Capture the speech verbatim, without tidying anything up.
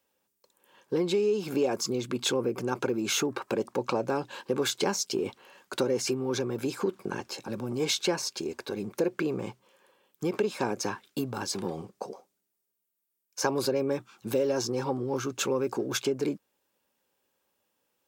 Lenže je ich viac, než by človek na prvý šup predpokladal, lebo šťastie, ktoré si môžeme vychutnať, alebo nešťastie, ktorým trpíme, neprichádza iba zvonku. Samozrejme, veľa z neho môžu človeku uštedriť,